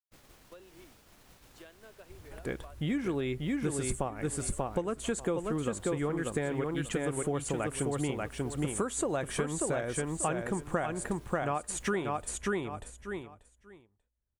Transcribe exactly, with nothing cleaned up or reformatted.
Usually, usually this is fine. This is fine. But let's just go but through them so you understand what each of the four selections mean. The first selection says uncompressed, uncompressed, not streamed, not streamed.